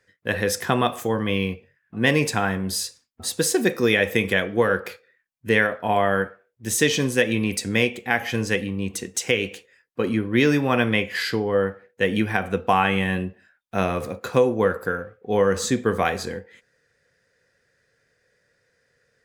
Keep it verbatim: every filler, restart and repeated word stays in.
that has come up for me many times. Specifically, I think at work, there are decisions that you need to make, actions that you need to take, but you really want to make sure that you have the buy-in of a coworker or a supervisor.